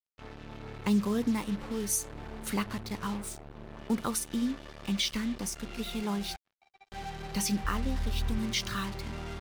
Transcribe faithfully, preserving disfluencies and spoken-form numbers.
Ein goldener Impuls flackerte auf und aus ihm entstand das göttliche Leuchten, das in alle Richtungen strahlte.